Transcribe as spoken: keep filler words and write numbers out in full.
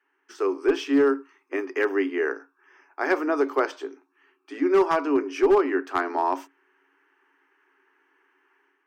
So this year and every year. I have another question. Do you know how to enjoy your time off